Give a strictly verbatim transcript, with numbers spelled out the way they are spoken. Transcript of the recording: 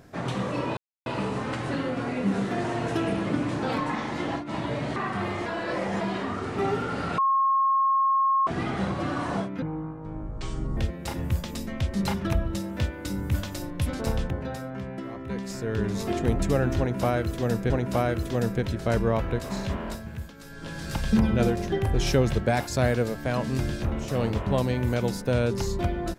There's between two hundred twenty-five, two hundred twenty-five, two hundred fifty fiber optics. Another, this shows the backside of a fountain, showing the plumbing, metal studs,